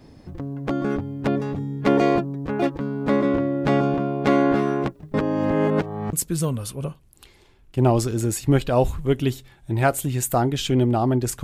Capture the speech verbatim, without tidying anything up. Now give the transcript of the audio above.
Ganz besonders, oder? Genauso ist es. Ich möchte auch wirklich ein herzliches Dankeschön im Namen des